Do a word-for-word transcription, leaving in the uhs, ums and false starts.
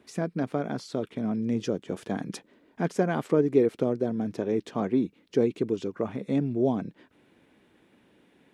صد نفر از ساکنان نجات یافتند. اکثر افراد گرفتار در منطقه تاری، جایی که بزرگراه ام یک